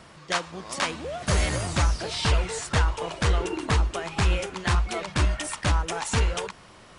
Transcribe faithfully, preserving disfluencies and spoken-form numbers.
Double take, planet rocker, showstopper, flow proper, head knocker, beat scholar, till